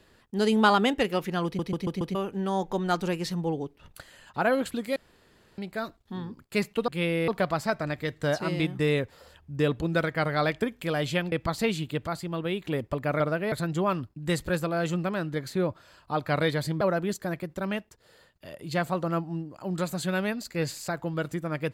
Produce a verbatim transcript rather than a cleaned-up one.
No dic malament perquè al final ho no com nosaltres haguéssim volgut. Ara ho expliquem una mica mm. què és tot el que, el que ha passat en aquest sí. àmbit de, del punt de recàrrega elèctric, que la gent que passegi, que passi amb el vehicle pel carrer de Sant Joan, després de l'Ajuntament, en direcció al carrer Jacint, haurà vist que en aquest tramet eh, ja falten una, uns estacionaments que s'ha convertit en aquest